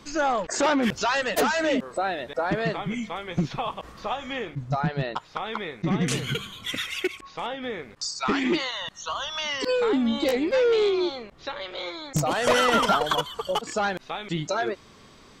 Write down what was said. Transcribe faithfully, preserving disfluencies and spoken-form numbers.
So Simon, Simon, Simon, Simon, Simon, Simon, Simon, stop, Simon, Simon, Simon, Simon, Simon, Simon, Simon, Simon, Simon, Simon, Simon, Simon, Simon.